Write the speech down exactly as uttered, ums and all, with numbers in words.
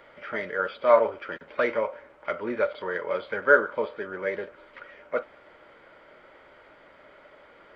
He trained Aristotle, he trained Plato. I believe that's the way it was. They're very closely related. But